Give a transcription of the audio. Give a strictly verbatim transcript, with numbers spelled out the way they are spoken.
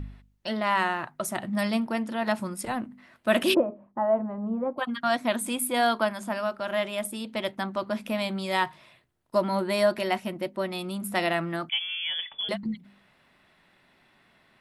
la, o sea, no le encuentro la función, porque, a ver, me mide cuando hago ejercicio, cuando salgo a correr y así, pero tampoco es que me mida como veo que la gente pone en Instagram, ¿no?